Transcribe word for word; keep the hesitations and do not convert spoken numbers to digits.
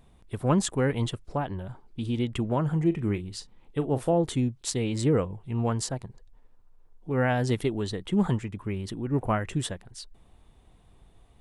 If one square inch of platina be heated to one hundred degrees, it will fall to, say, zero in one second, whereas if it was at two hundred degrees, it would require two seconds.